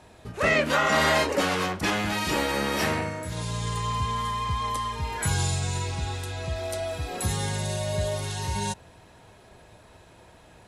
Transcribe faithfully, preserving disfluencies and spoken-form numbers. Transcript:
Cleveland!